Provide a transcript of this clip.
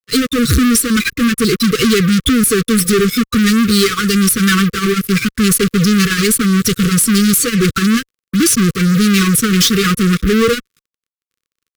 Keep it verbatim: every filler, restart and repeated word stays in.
الهيئة الخامسة محكمة الابتدائية بتونس تصدر حكما بعدم سماع الدعوى في حق سيف الدين الرئيس الناطق الرسمي سابقا باسم تنظيم أنصار الشريعة المحظورة